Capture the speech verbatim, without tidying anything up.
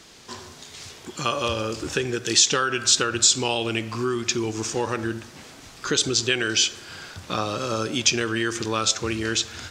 uh, the thing that they started, started small, and it grew to over four hundred Christmas dinners uh, each and every year for the last twenty years.